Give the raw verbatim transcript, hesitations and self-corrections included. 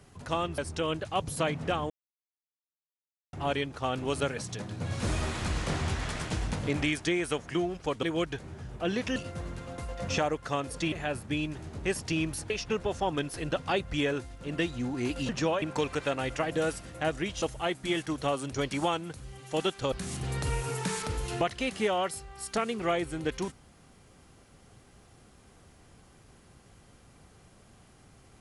Khan has turned upside down. Aryan Khan was arrested. In these days of gloom for Bollywood, a little Shah Rukh Khan's team has been his team's national performance in the I P L in the U A E. Joy in Kolkata Knight Riders have reached of I P L two thousand twenty-one for the third. But K K R's stunning rise in the two